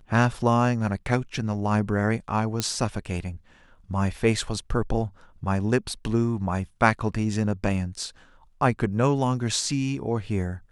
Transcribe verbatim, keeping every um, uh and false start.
Half lying on a couch in the library, I was suffocating. My face was purple, my lips blue, my faculties in abeyance. I could no longer see or hear.